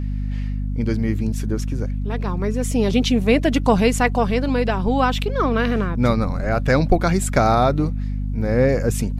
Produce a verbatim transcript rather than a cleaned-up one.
em dois mil e vinte, se Deus quiser. Legal, mas assim, a gente inventa de correr e sai correndo no meio da rua? Acho que não, né, Renato? Não, não, é até um pouco arriscado, né? Assim,